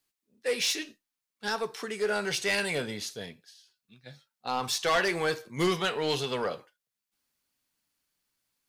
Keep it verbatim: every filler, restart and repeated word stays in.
they should have a pretty good understanding of these things. Okay. Um, starting with movement rules of the road.